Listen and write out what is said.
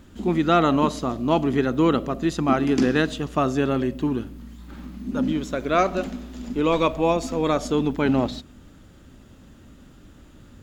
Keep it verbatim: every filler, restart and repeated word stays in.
Convidar a nossa nobre vereadora, Patrícia Maria Derete, a fazer a leitura da Bíblia Sagrada e logo após a oração do Pai Nosso.